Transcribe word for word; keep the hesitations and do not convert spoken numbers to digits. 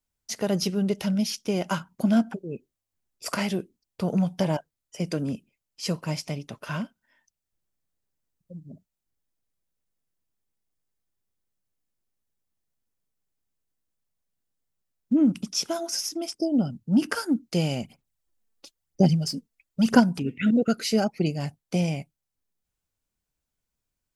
から自分で試して、あ、このアプリ使えると思ったら生徒に紹介したりとか。うん。うん、一番お勧めしてるのは、みかんってあります？みかんっていう単語学習アプリがあって、